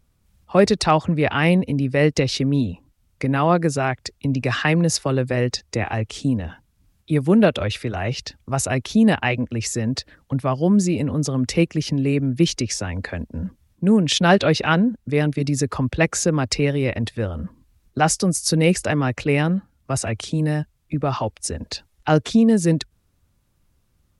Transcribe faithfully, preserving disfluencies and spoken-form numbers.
Heute tauchen wir ein in die Welt der Chemie, genauer gesagt in die geheimnisvolle Welt der Alkine. Ihr wundert euch vielleicht, was Alkine eigentlich sind und warum sie in unserem täglichen Leben wichtig sein könnten. Nun, schnallt euch an, während wir diese komplexe Materie entwirren. Lasst uns zunächst einmal klären, was Alkine überhaupt sind. Alkine sind